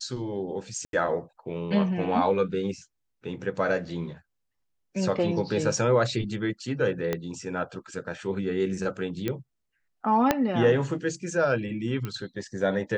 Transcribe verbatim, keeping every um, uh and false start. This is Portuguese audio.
oficial, com a, com a Uhum, aula bem, bem preparadinha. Só que, em entendi. compensação, eu achei divertido a ideia de ensinar truques a cachorro, e aí eles aprendiam. E aí Olha, eu fui pesquisar, li livros, fui pesquisar na